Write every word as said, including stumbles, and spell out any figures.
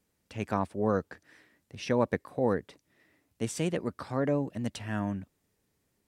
take off work. They show up at court. They say that Ricardo and the town